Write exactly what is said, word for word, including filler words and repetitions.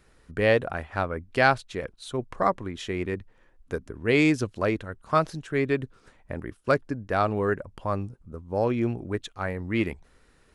Bed, I have a gas jet so properly shaded that the rays of light are concentrated and reflected downward upon the volume which I am reading.